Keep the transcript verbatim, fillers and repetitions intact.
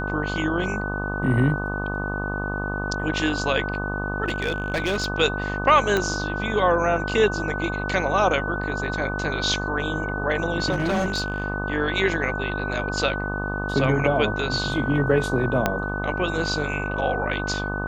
for hearing, mm-hmm. which is like pretty good, I guess. But problem is, if you are around kids and they get kind of loud ever because they tend, tend to scream randomly sometimes, mm-hmm. your ears are gonna bleed, and that would suck. So, so I'm gonna put this. You're basically a dog. I'm putting this in all right.